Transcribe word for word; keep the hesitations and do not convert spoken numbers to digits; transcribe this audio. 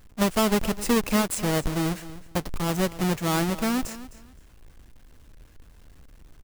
My father kept two accounts here, I believe. A deposit and a drawing account?